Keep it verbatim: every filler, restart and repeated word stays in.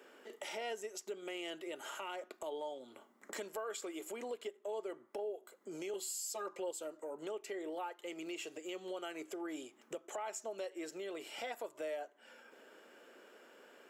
has its demand in hype alone. Conversely, if we look at other bulk mil surplus or, or military-like ammunition, the M one ninety-three, the pricing on that is nearly half of that